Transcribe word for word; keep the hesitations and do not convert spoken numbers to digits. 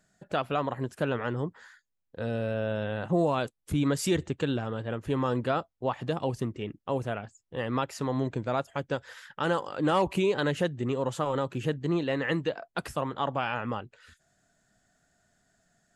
أفلام راح نتكلم عنهم. أه هو في مسيرته كلها مثلا في مانجا واحدة أو ثنتين أو ثلاث، يعني ماكسيموم ممكن ثلاث. حتى أنا ناوكي أنا شدني أوروساوا ناوكي شدني لأن عنده أكثر من أربع أعمال.